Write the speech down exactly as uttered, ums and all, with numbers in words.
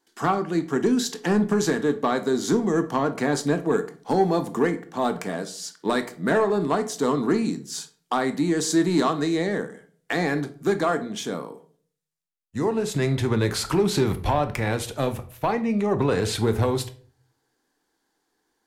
Proudly produced and presented by the Zoomer Podcast Network, home of great podcasts like Marilyn Lightstone Reads, Idea City on the Air, and The Garden Show. You're listening to an exclusive podcast of Finding Your Bliss with host